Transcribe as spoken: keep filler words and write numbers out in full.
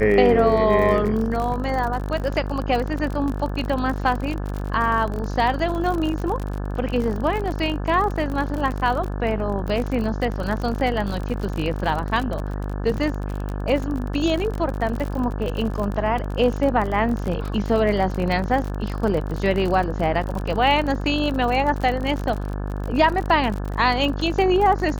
pero no me daba cuenta, o sea, como que a veces es un poquito más fácil abusar de uno mismo, porque dices, bueno, estoy en casa, es más relajado, pero ves, si no sé, son las once de la noche y tú sigues trabajando. Entonces, es bien importante como que encontrar ese balance. Y sobre las finanzas, híjole, pues yo era igual, o sea, era como que, bueno, sí, me voy a gastar en esto, ya me pagan, en quince días este